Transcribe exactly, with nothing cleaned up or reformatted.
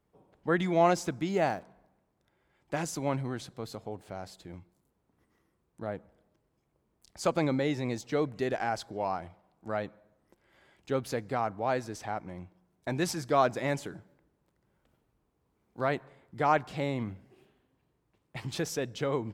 Where do you want us to be at? That's the one who we're supposed to hold fast to, right? Something amazing is Job did ask why, right? Job said, God, why is this happening? And this is God's answer, right? God came and just said, Job,